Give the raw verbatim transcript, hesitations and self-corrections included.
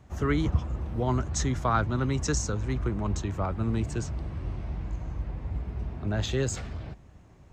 three point one two five millimeters, so three point one two five millimeters, and there she is.